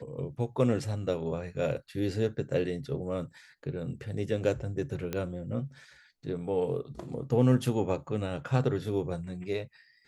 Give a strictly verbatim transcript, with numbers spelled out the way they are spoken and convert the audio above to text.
어, 복권을 산다고 해가 주유소 옆에 딸린 조그만 그런 편의점 같은 데 들어가면은 이제 뭐, 뭐 돈을 주고 받거나 카드로 주고 받는 게